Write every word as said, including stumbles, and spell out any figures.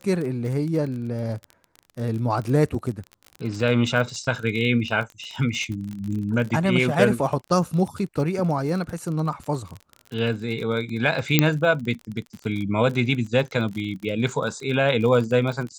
اللي هي ال- المعادلات وكده. ازاي مش عارف تستخرج ايه، مش عارف مش, مش من مادة انا ايه مش وتعمل عارف احطها في مخي بطريقه معينه بحيث ان انا احفظها. غاز ايه و- لا، في ناس بقى بت بت في المواد دي بالذات كانوا بي بيألفوا أسئلة اللي هو ازاي مثلا